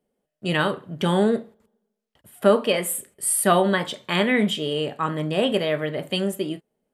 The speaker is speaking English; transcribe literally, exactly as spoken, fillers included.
You know, don't focus so much energy on the negative or the things that you